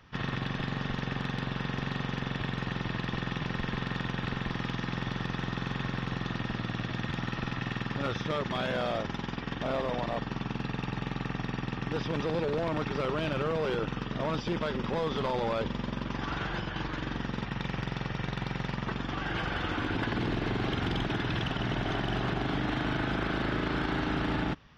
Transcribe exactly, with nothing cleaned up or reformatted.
I'm going to start my, uh, my other one up. This one's a little warmer because I ran it earlier. I want to see if I can close it all the way.